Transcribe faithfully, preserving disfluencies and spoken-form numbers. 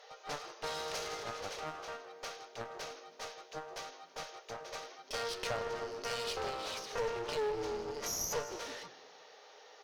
Ich kann dich nicht vergessen.